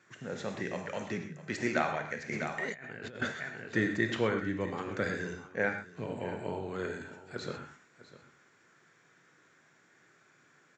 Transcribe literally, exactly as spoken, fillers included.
Altså om det, om, om det bestilt arbejde, ganske ikke arbejde. Ja, altså, det, det tror jeg, vi var mange, der havde. Ja. Og, og, og øh, altså...